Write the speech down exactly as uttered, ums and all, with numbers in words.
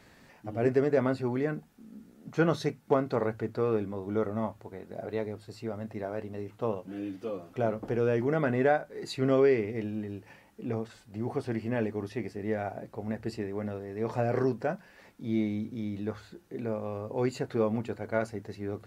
Aparentemente Amancio Julián, yo no sé cuánto respetó del modulor o no, porque habría que obsesivamente ir a ver y medir todo. Medir todo. Claro, pero de alguna manera, si uno ve el, el, los dibujos originales de Corbusier, que sería como una especie de bueno de, de hoja de ruta, y, y los, los hoy se ha estudiado mucho esta casa y te ha sido